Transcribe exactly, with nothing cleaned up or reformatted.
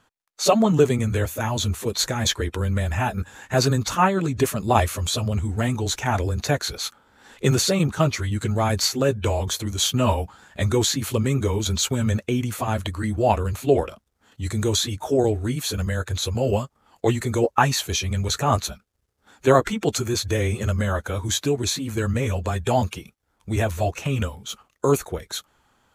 Someone living in their thousand-foot skyscraper in Manhattan has an entirely different life from someone who wrangles cattle in Texas. In the same country, you can ride sled dogs through the snow and go see flamingos and swim in eighty-five degree water in Florida. You can go see coral reefs in American Samoa, or you can go ice fishing in Wisconsin. There are people to this day in America who still receive their mail by donkey. We have volcanoes, earthquakes.